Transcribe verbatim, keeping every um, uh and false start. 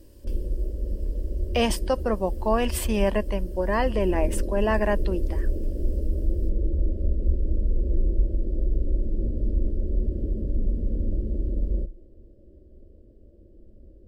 Esto provocó el cierre temporal de la escuela gratuita.